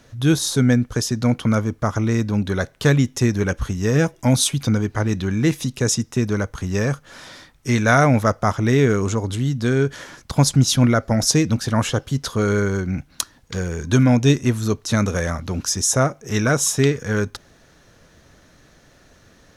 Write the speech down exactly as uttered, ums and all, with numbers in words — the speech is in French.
Deux semaines précédentes, on avait parlé donc de la qualité de la prière. Ensuite, on avait parlé de l'efficacité de la prière. Et là, on va parler euh, aujourd'hui de transmission de la pensée. Donc, c'est dans le chapitre euh, euh, « Demandez et vous obtiendrez hein. ». Donc, c'est ça. Et là, c'est... Euh,